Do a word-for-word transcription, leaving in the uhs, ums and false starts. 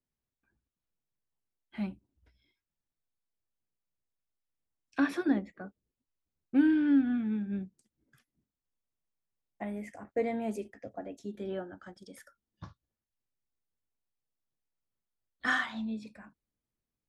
はい。あ、そうなんですか。うんうんうんうん。あれですか？ Apple Music とかで聴いてるような感じですか？ああ、イメージか。